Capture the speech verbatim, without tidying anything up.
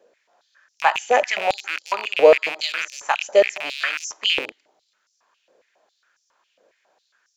But such a move will only work if there is a substance behind the spin.